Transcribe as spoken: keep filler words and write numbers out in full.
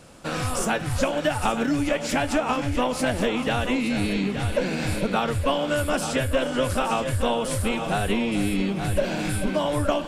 سجاده ابروی کج عباس حیدری، بر بام مسجد رخ عباس میپریم. ما را